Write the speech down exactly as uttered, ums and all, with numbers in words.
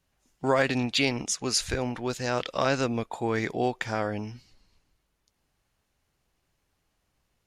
"Ridin' Gents" was filmed without either McCoy or Karin.